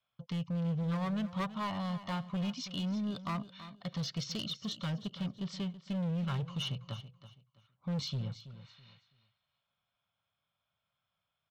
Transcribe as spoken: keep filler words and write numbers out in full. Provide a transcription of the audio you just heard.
dækning. Når man påpeger, at der er politisk enighed om, at der skal ses på støjbekæmpelse ved nye vejprojekter. Hun siger: